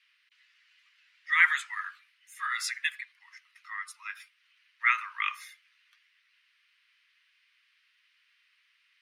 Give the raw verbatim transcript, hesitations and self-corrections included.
Drivers were, for a significant portion of the car's life, rather rough.